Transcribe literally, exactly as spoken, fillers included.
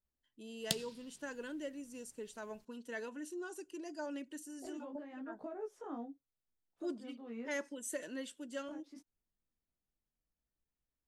E aí eu vi no Instagram deles isso, que eles estavam com entrega. Eu falei assim, nossa, que legal, nem precisa de Eles vão ganhar meu coração Podia, fazendo é, isso. po- cê- eles podiam,